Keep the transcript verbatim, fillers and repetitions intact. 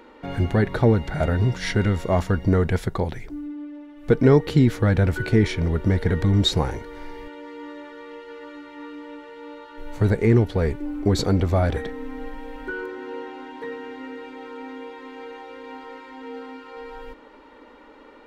and bright colored pattern should have offered no difficulty. But no key for identification would make it a boom slang, for the anal plate was undivided.